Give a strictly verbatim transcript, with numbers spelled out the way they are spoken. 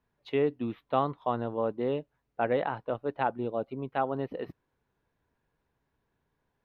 چه دوستان، خانواده برای اهداف تبلیغاتی میتوانست